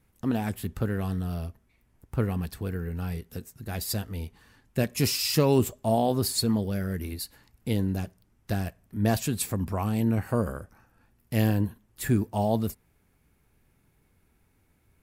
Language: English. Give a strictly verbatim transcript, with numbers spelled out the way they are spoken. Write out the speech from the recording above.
I'm going to actually put it on uh, put it on my Twitter tonight. That the guy sent me. That just shows all the similarities in that that message from Brian to her, and to all the